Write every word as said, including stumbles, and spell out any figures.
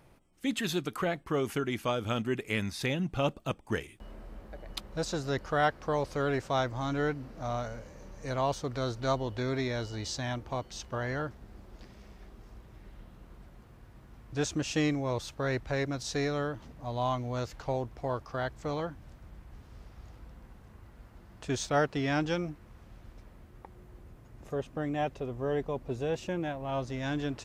Features of the Crack Pro thirty-five hundred and SandPup upgrade. This is the Crack Pro thirty-five hundred. Uh, it also does double duty as the SandPup sprayer. This machine will spray pavement sealer along with cold pour crack filler. To start the engine, first bring that to the vertical position. That allows the engine to